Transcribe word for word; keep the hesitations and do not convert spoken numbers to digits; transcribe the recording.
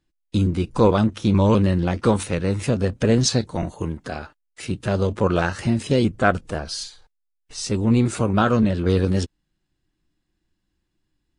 indicó Ban Ki-moon en la conferencia de prensa conjunta, citado por la agencia y Tartas, según informaron el viernes.